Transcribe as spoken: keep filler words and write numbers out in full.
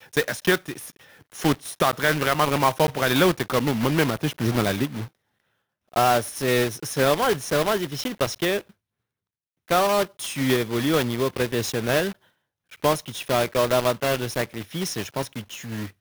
T'sais, est-ce que t'es, faut que tu t'entraînes vraiment, vraiment fort pour aller là ou t'es comme, moi, demain matin, je peux jouer dans la ligue? Euh, c'est, c'est, vraiment, c'est vraiment difficile parce que quand tu évolues au niveau professionnel, je pense que tu fais encore davantage de sacrifices et je pense que tu,